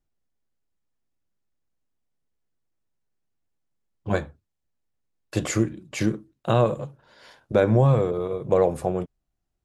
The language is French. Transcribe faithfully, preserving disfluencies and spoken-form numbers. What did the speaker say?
Ouais. Tu, tu, tu- Ah, bah moi, euh, bah alors, enfin, moi,